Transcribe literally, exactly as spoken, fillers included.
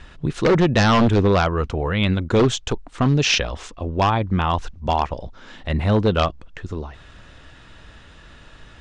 We floated down to the laboratory, and the ghost took from the shelf a wide-mouthed bottle and held it up to the light.